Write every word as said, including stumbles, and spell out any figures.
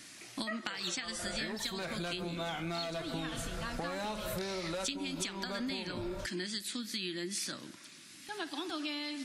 我们把以下的时间交托给你。今天讲到的内容可能是出自于人手。今日講到嘅。